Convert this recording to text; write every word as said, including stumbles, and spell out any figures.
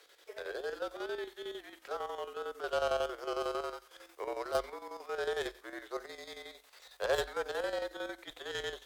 Et la veille dix-huit ans le ménage, où l'amour est plus joli, elle venait de quitter